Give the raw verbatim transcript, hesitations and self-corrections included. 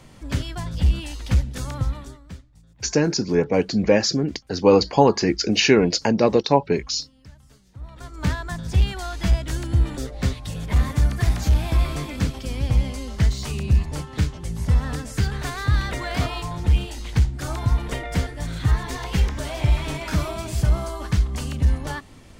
Extensively about investment, as well as politics, insurance, and other topics.